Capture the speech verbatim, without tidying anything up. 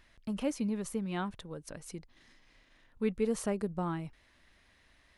In case you never see me afterwards, I said, we'd better say goodbye.